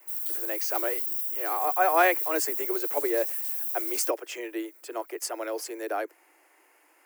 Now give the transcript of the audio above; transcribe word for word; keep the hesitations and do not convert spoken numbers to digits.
for the next summer. You know, I, I honestly think it was a, probably a, a missed opportunity to not get someone else in there, Dave.